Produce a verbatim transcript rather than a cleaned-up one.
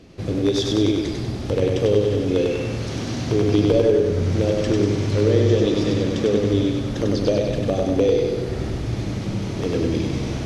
in this week, but I told him that it would be better not to arrange anything until he comes back to Bombay in a week.